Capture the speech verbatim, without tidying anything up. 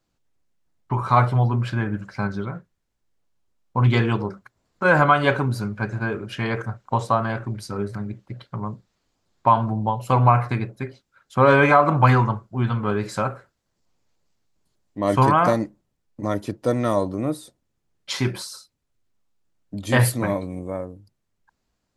Çok hakim olduğum bir şey değildi ilk tencere. Onu geri yolladık. Da hemen yakın bizim. P T T şeye yakın. Postaneye yakın bize. O yüzden gittik. Hemen bam bum bam. Sonra markete gittik. Sonra eve geldim bayıldım. Uyudum böyle iki saat. Sonra Marketten marketten ne aldınız? chips. Cips mi Ekmek. aldınız abi?